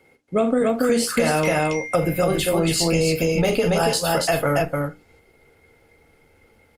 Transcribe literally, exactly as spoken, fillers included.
Robert, Robert Christgau of the Village Voice gave Make It Last Forever.